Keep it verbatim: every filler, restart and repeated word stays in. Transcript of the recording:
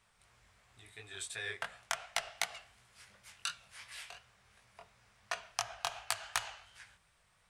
you can just take